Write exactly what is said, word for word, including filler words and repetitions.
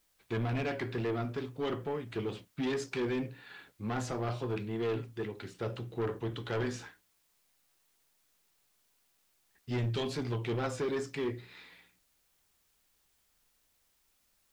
de manera que te levante el cuerpo y que los pies queden más abajo del nivel de lo que está tu cuerpo y tu cabeza. Y entonces lo que va a hacer es que